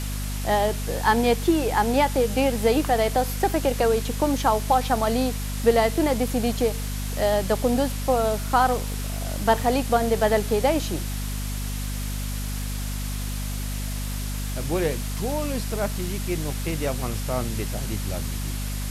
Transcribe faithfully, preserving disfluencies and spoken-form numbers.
امنیتي امنیت ډیر ضعیفه دی. تاسو څه فکر کوئ چې کوم شاوخوا شمالي ولایتونه داسې دي چې د کندوز په ښار برخلیک باندې بدل کېدای شي؟ ګورې ټول ستراتیژیکې نقطې د افغانستان د تهدید لاندې دي.